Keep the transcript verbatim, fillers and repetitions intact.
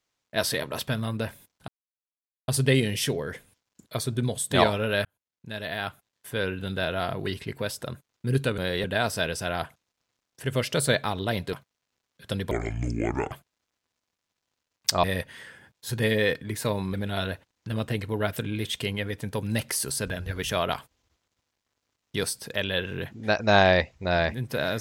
är så jävla spännande. Alltså det är ju en chore. Alltså du måste ja. göra det när det är för den där uh, weekly questen. Men utöver det så är det så här, för det första så är alla inte, utan det är bara några. Ja. Eh, så det är liksom, jag menar, när man tänker på Wrath of the Lich King, jag vet inte om Nexus är den jag vill köra. Just, eller... Nej, nej. nej. Inte,